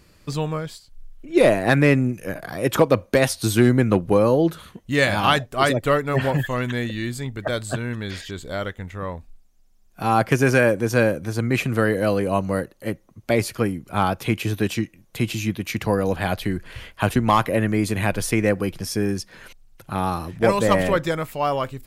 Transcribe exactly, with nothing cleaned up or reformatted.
almost. Yeah, and then uh, it's got the best zoom in the world. Yeah, uh, I I like... don't know what phone they're using, but that zoom is just out of control. Because uh, there's a there's a there's a mission very early on where it, it basically uh, teaches the tu teaches you the tutorial of how to how to mark enemies and how to see their weaknesses. Uh, what and also helps to identify like if